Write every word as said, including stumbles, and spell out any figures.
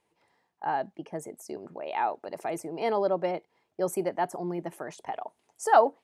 uh, because it's zoomed way out. But if I zoom in a little bit, you'll see that that's only the first petal. So